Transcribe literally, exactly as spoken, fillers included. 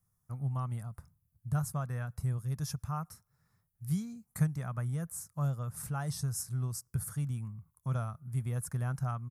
Umami ab. Das war der theoretische Part. Wie könnt ihr aber jetzt eure Fleischeslust befriedigen? Oder wie wir jetzt gelernt haben,